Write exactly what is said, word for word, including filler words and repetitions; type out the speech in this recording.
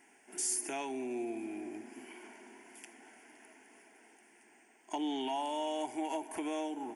استووا الله أكبر.